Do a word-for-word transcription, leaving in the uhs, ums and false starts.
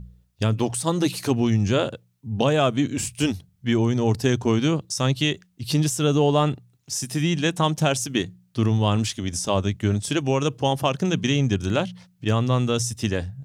Yani doksan dakika boyunca bayağı bir üstün bir oyun ortaya koydu. Sanki ikinci sırada olan City değil de tam tersi bir durum varmış gibiydi sahadaki görüntüsüyle. Bu arada puan farkını da bire indirdiler. Bir yandan da City ile